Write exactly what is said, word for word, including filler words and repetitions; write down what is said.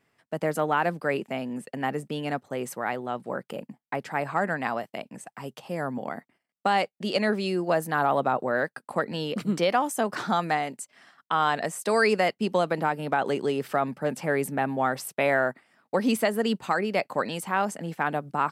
But there's a lot of great things, and that is being in a place where I love working. I try harder now at things. I care more. But the interview was not all about work. Kourtney did also comment on a story that people have been talking about lately from Prince Harry's memoir, Spare, where he says that he partied at Kourtney's house and he found a box